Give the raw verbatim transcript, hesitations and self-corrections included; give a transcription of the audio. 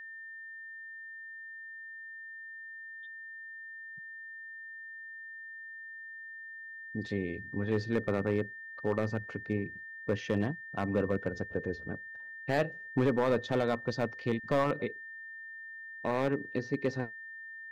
जी, मुझे इसलिए पता था ये थोड़ा सा ट्रिकी क्वेश्चन है, आप गड़बड़ कर सकते थे इसमें। खैर, मुझे बहुत अच्छा लगा आपके साथ खेल कर, और और इसी के साथ